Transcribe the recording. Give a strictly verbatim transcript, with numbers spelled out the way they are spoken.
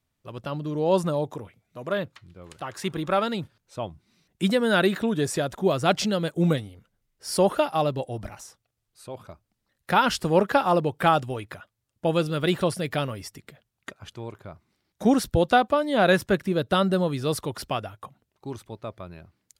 Lebo tam budú rôzne okruhy. Dobre? Dobre. Tak si pripravený? Som. Ideme na rýchlu desiatku a začíname umením. Socha alebo obraz? Socha. ká štyri alebo ká dva? Povedzme v rýchlostnej kanoistike. ká štyri. Kurz potápania, respektíve tandemový zoskok s padákom. Kurz potápania.